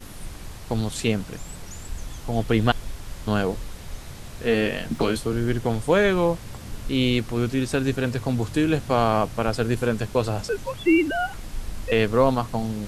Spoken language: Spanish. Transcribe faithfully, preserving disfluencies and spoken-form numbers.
como siempre, como primario nuevo. Eh, pude sobrevivir con fuego y pude utilizar diferentes combustibles pa, para hacer diferentes cosas, hacer cocina, eh, bromas con,